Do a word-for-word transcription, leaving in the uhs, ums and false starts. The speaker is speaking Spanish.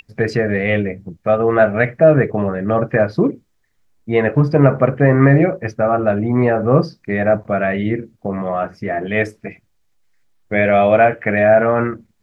especie de L, toda una recta de como de norte a sur, y en, justo en la parte de en medio estaba la línea dos que era para ir como hacia el este, pero ahora crearon